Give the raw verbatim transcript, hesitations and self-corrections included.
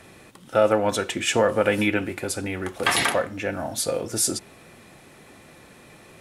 The other ones are too short, but I need them because I need a replacement part in general. So this is